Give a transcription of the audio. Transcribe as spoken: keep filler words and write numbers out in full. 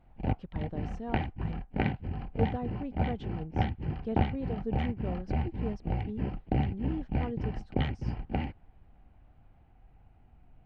Occupy thyself, I beg, with thy Greek regiments, get rid of the Jew girl as quickly as may be, and leave politics to us.